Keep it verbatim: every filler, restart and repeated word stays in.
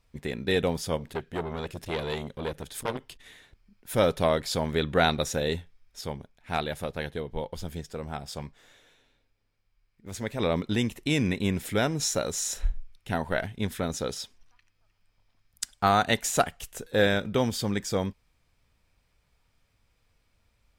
LinkedIn. Det är de som typ jobbar med rekrytering och letar efter folk. Företag som vill branda sig som härliga företag att jobba på. Och sen finns det de här som, vad ska man kalla dem? LinkedIn-influencers kanske, influencers. Ja, exakt. De som liksom